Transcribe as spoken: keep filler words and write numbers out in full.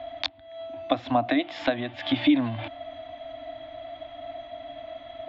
Посмотреть советский фильм.